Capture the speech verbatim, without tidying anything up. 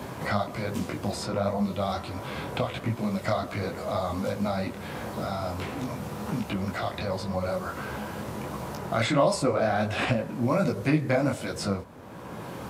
cockpit, and people sit out on the dock and talk to people in the cockpit um, at night, um, doing cocktails and whatever. I should also add that one of the big benefits of